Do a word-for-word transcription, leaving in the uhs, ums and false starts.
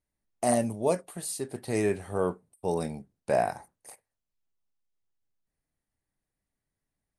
And what precipitated her pulling back?